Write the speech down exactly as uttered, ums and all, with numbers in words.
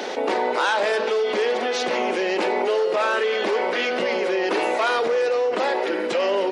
I had no business leaving, and nobody would be grieving if I went on back to dog.